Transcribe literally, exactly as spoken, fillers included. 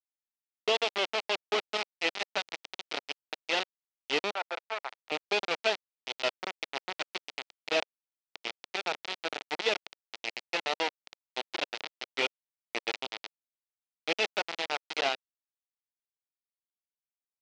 todos los ojos puestos en esta administración social y en una persona, en Pedro Sánchez, en las próximas horas presidenciales, y en las juntas del gobierno, en el Senado, con una administración que termine. En esta mañana